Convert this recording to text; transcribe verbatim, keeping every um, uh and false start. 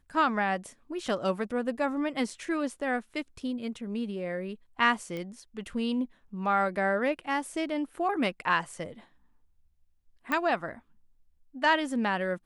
Comrades, we shall overthrow the government as true as there are fifteen intermediary acids between margaric acid and formic acid. However, that is a matter of